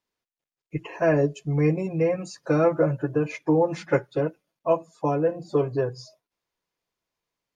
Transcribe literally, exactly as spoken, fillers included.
It has many names carved onto the stone structure of fallen soldiers.